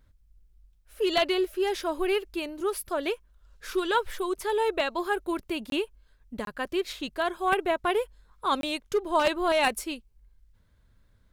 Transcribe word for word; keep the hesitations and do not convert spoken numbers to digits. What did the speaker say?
Philadelphia শহরের কেন্দ্রস্থলে সুলভ শৌচালয় ব্যবহার করতে গিয়ে ডাকাতির শিকার হওয়ার ব্যাপারে আমি একটু ভয়ে ভয়ে আছি।